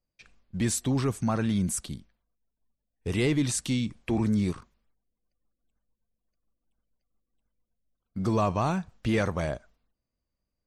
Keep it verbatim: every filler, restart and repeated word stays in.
Бестужев-Марлинский. Ревельский турнир. Глава первая.